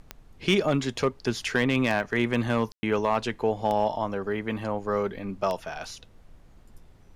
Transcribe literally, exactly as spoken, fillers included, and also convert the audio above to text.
He undertook this training at Ravenhill Theological Hall on the Ravenhill Road in Belfast.